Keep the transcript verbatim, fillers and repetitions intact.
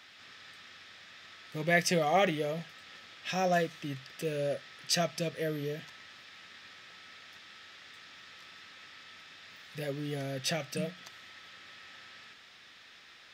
Go back to our audio. Highlight the, the chopped up area that we uh, chopped up.